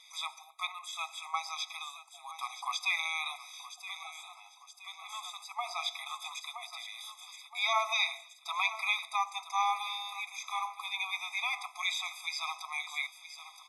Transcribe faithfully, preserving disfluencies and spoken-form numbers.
Por exemplo, o Pena dos Santos é mais à esquerda que o António Costa era. O Pena dos Santos é mais à esquerda, temos que admitir isso. E a A D também creio que está a tentar ir buscar um bocadinho ali da direita, por isso é que fizeram também a Covid.